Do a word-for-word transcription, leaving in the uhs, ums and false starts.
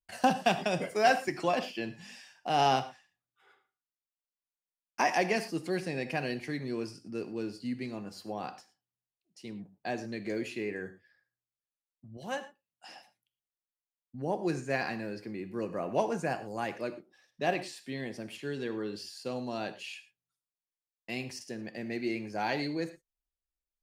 So that's the question. Uh, I, I guess the first thing that kind of intrigued me was the, was you being on the SWAT team as a negotiator. What what was that? I know it's going to be real broad. What was that like? Like that experience, I'm sure there was so much angst and, and maybe anxiety with